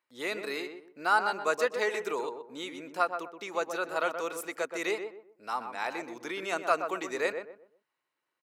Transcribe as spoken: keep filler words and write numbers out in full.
ಏನ್ರಿ ನಾ ನನ್ ಬಜೆಟ್ ಹೇಳಿದ್ರು ನೀವ್ ಇಂಥ ತುಟ್ಟಿ ವಜ್ರದ ಹರಳ್ ತೋರಿಸ್ಲಿಕ್ಕತ್ತೀರಿ? ನಾ ಮ್ಯಾಲಿಂದ ಉದ್ರೀನಿ ಅಂತ ಅನ್ಕೊಂಡಿದ್ದೀರೇನ್?